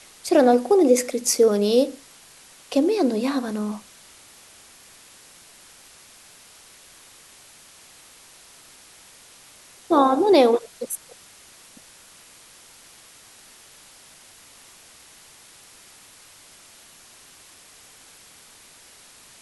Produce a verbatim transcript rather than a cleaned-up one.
C'erano alcune descrizioni che a me annoiavano. No, non è una questione.